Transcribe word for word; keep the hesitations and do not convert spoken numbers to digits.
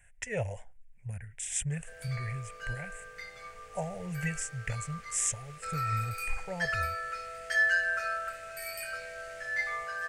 Still, muttered Smith under his breath, all this doesn't solve the real problem.